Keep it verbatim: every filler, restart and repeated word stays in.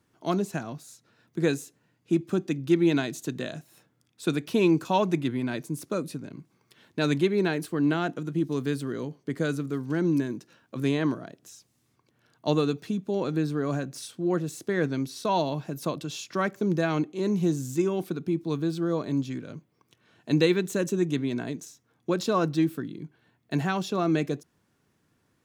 on his house because he put the Gibeonites to death. So the king called the Gibeonites and spoke to them. Now the Gibeonites were not of the people of Israel because of the remnant of the Amorites. Although the people of Israel had swore to spare them, Saul had sought to strike them down in his zeal for the people of Israel and Judah. And David said to the Gibeonites, "What shall I do for you? And how shall I make a